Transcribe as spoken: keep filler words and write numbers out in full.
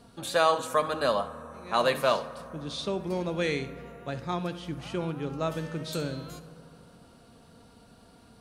themselves from Manila how they felt. We're just so blown away by how much you've shown your love and concern